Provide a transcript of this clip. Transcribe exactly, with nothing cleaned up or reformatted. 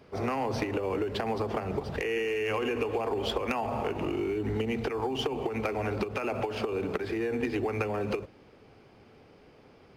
No, si lo, lo echamos a Franco. Eh, hoy le tocó a Russo. No, el ministro Russo cuenta con el total apoyo del presidente y si cuenta con el total